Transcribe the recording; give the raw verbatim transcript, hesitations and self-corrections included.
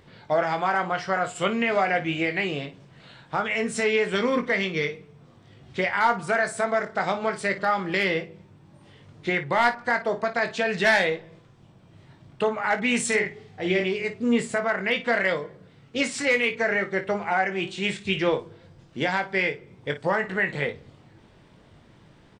और हमारा मशवरा सुनने वाला भी ये नहीं है। हम इनसे ये ज़रूर कहेंगे कि आप ज़रा सब्र तहम्मुल से काम ले, कि बात का तो पता चल जाए तुम अभी से यानी इतनी सब्र नहीं कर रहे हो, इसलिए नहीं कर रहे हो कि तुम आर्मी चीफ की जो यहाँ पे अपॉइंटमेंट है